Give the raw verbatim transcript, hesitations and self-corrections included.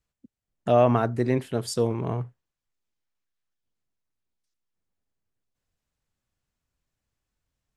اه، معدلين في نفسهم، اه.